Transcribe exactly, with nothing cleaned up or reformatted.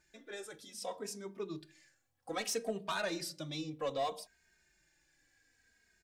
empresa aqui só com esse meu produto. Como é que você compara isso também em ProDops?